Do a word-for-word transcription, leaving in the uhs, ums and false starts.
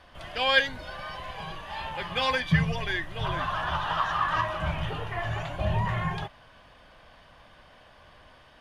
Going. Acknowledge you, Wally, acknowledge.